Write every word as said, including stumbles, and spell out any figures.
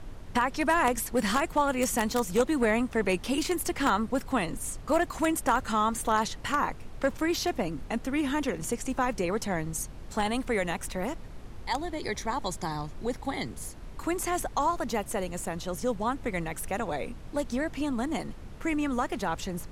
Pack your bags with high-quality essentials you'll be wearing for vacations to come with Quince. Go to quince.com slash pack for free shipping and three sixty-five day returns. Planning for your next trip? Elevate your travel style with Quince. Quince has all the jet-setting essentials you'll want for your next getaway, like European linen, premium luggage options,